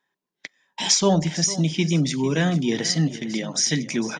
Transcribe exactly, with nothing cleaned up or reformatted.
Ḥṣu d ifassen-ik i d imezwura i d-yersen fell-i, sel-d lewḥul.